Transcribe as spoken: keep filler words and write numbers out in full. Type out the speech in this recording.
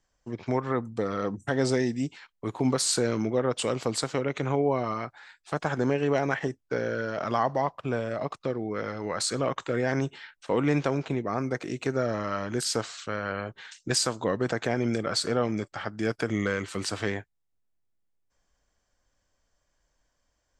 بتمر ب- بحاجة زي دي، ويكون بس مجرد سؤال فلسفي، ولكن هو فتح دماغي بقى ناحية آه، ألعاب عقل أكتر و- وأسئلة أكتر يعني. فقول لي أنت ممكن يبقى عندك إيه كده لسه في آه، لسه في جعبتك يعني، من الأسئلة ومن التحديات ال- الفلسفية.